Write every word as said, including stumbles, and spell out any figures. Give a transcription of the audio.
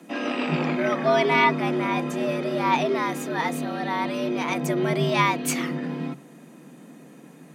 Roƙona ga Najeriya, ina so a saurare ni a ji muryata.